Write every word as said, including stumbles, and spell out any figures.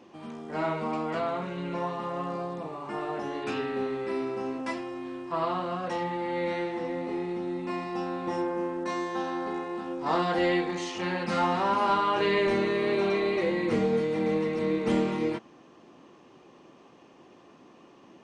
Rama Rama Hare Hare Hare Krishna Hare